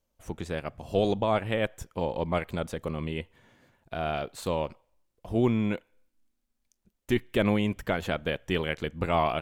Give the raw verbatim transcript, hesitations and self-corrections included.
fokuserar på hållbarhet och, och marknadsekonomi. Uh, så hon tycker nog inte kanske att det är ett tillräckligt bra